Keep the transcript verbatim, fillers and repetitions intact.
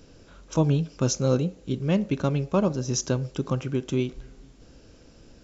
For me, personally, it meant becoming part of the system to contribute to it.